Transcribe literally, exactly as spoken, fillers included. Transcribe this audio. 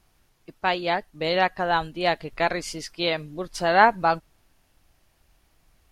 Epaiak beherakada handiak ekarri zizkien burtsara bankuei.